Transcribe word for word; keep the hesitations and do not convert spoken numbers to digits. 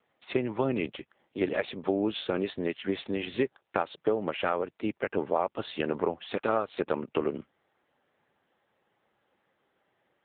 سینوانج ییٚلہِ اَسہِ بوٗز سٲنِس نیٚچوِس نِش زِ تس پیوٚو مشاورتی پٮ۪ٹھٕ واپس یِنہٕ برٛونٛہہ سٮ۪ٹھاہ سِتم تُلُن